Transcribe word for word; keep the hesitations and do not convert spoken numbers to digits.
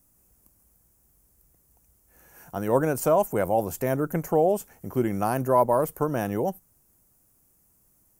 On the organ itself, we have all the standard controls, including nine drawbars per manual.